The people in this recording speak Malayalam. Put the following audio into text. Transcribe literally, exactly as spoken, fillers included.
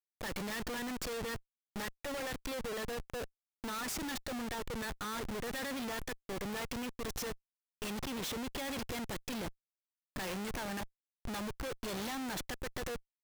കഠിനാധ്വാനം ചെയ്ത് നട്ടുവളർത്തിയ വിളകൾക്ക് നാശനഷ്ടമുണ്ടാക്കുന്ന ആ ഇടതടവില്ലാത്ത കൊടുങ്കാറ്റിനെക്കുറിച്ച് എനിക്ക് വിഷമിക്കാതിരിക്കാൻ പറ്റില്ല. കഴിഞ്ഞ തവണ നമുക്ക് എല്ലാം നഷ്ടപ്പെട്ടത്